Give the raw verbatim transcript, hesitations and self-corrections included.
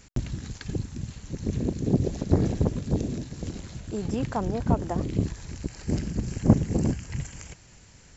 иди ко мне когда